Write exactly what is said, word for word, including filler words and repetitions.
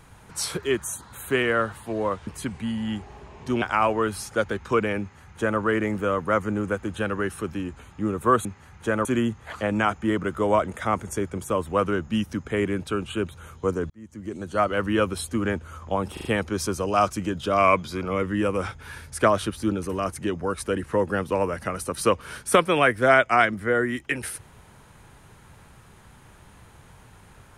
it's fair for to be doing hours that they put in, generating the revenue that they generate for the university, generosity, and not be able to go out and compensate themselves, whether it be through paid internships, whether it be through getting a job. Every other student on campus is allowed to get jobs, you know, every other scholarship student is allowed to get work study programs, all that kind of stuff. So something like that, I'm very in